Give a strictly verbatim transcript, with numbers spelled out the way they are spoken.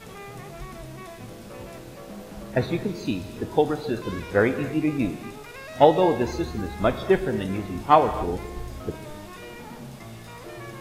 As you can see, the Cobra system is very easy to use. Although this system is much different than using power tools,